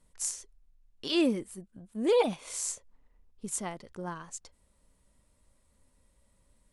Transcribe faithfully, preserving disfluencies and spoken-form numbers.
is this?" he said at last.